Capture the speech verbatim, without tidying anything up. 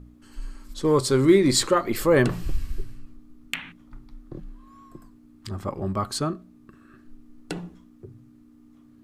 So it's a really scrappy frame. Have that one back, son.